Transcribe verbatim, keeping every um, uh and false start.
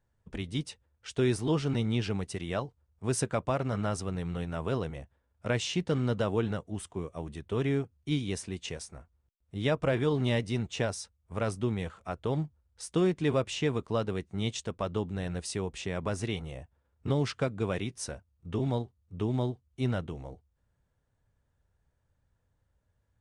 Предупредить, что изложенный ниже материал, высокопарно названный мной новеллами, рассчитан на довольно узкую аудиторию, и, если честно, я провел не один час в раздумьях о том, стоит ли вообще выкладывать нечто подобное на всеобщее обозрение, но уж, как говорится, думал, думал и надумал.